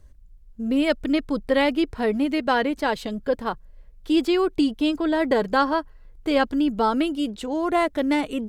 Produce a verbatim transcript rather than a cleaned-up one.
में अपने पुत्तरै गी फड़ने दे बारे च आशंकत हा की जे ओह् टीकें कोला डरदा हा ते अपनी बाह्में गी जोरै कन्नै हिज्झै दा हा।